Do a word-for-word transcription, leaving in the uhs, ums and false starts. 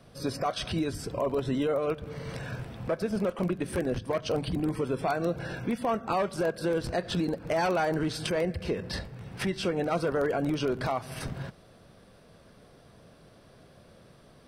The Scotch key is almost a year old. But this is not completely finished. Watch on Qinu for the final. We found out that there's actually an airline restraint kit featuring another very unusual cuff.